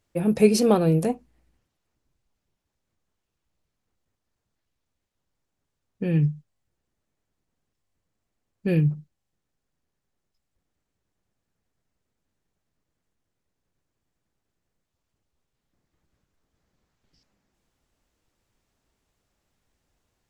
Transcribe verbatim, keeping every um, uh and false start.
한 백이십만 원인데? 응, 응.